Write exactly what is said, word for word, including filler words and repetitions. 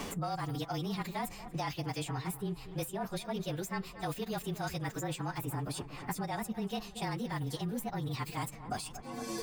با برنامه آینه حقیقت در خدمت شما هستیم. بسیار خوشحالیم که امروز هم توفیق یافتیم تا خدمتگزار شما عزیزان باشیم. از شما دعوت می‌کنیم که شنونده برنامه امروز آینه حقیقت باشید.